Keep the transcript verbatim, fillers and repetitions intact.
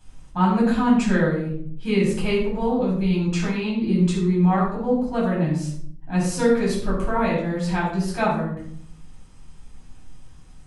On the contrary, he is capable of being trained into remarkable cleverness, as circus proprietors have discovered.